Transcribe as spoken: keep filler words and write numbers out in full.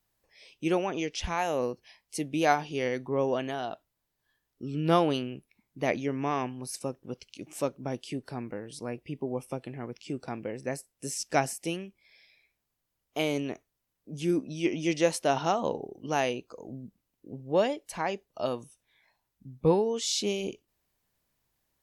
You don't want your child to be out here growing up knowing that your mom was fucked with fucked by cucumbers. Like, people were fucking her with cucumbers. That's disgusting. And you, you you're just a hoe. Like, what type of bullshit